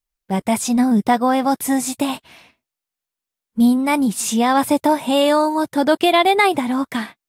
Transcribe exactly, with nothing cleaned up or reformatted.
私の歌声を通じて、みんなに幸せと平穏を届けられないだろうか。